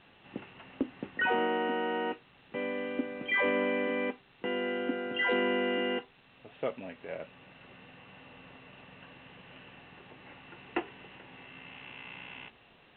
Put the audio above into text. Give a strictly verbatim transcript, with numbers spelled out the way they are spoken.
Something like that.